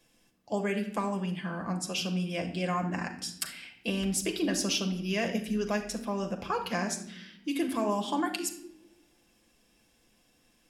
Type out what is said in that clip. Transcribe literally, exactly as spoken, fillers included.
already following her on social media, get on that. And speaking of social media, if you would like to follow the podcast, you can follow Hallmarkies